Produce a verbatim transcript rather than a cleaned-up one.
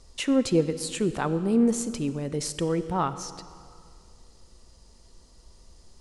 Surety of its truth, I will name the city where this story passed.